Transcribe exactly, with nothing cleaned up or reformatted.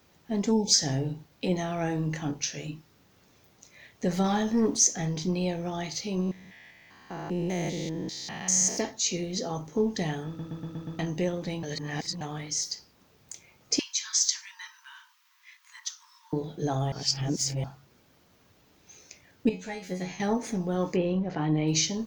and also in our own country. The violence and near rioting, statues are pulled down and buildings are nationalised. Teach us to remember that all lives have value. We pray for the health and well-being of our nation